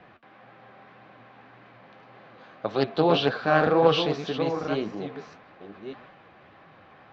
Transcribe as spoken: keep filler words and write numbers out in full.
Вы тоже хороший собеседник.